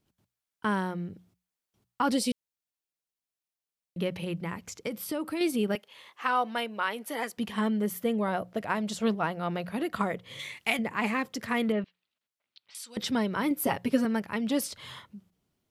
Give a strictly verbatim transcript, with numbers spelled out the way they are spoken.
Um, I'll just use get paid next. It's so crazy, like how my mindset has become this thing where I, like I'm just relying on my credit card, and I have to kind of switch my mindset because I'm like I'm just